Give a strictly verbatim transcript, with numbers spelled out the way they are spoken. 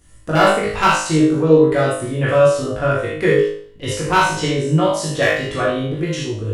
But as the capacity of the will regards the universal and perfect good, its capacity is not subjected to any individual good.